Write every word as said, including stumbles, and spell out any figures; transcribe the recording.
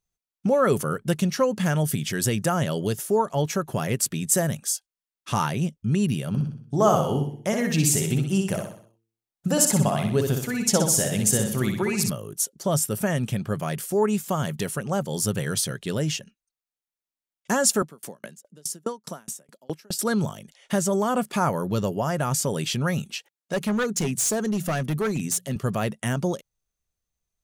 Moreover, the control panel features a dial with four ultra-quiet speed settings: high, medium, low, energy-saving, eco. This combined with the three tilt settings and three breeze modes, plus the fan can provide forty-five different levels of air circulation. As for performance, the Seville Classic Ultra Slimline has a lot of power with a wide oscillation range that can rotate seventy-five degrees and provide ample